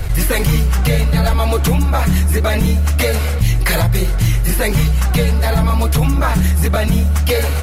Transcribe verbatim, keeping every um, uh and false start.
Zisangike ndalama mutumba zibanike karape. Zisangike ndalama mutumba zibanike.